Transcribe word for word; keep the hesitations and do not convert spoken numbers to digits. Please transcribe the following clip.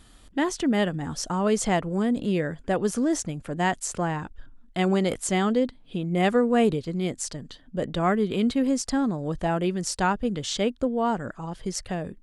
Master Meadow Mouse always had one ear that was listening for that slap, and when it sounded, he never waited an instant, but darted into his tunnel without even stopping to shake the water off his coat.